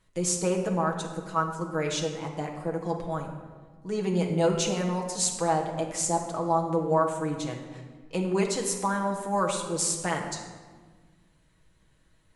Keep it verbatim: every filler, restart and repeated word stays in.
They stayed the march of the conflagration at that critical point, leaving it no channel to spread except along the wharf region, in which its final force was spent.